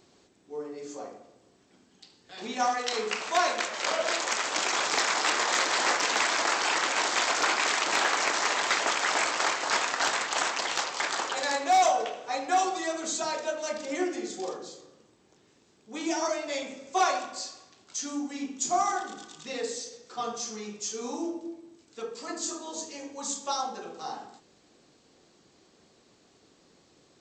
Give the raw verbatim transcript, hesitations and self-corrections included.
We're in a fight. We are in a fight. And I know, I know the other side doesn't like to hear these words. We are in a fight to return this country to the principles it was founded upon.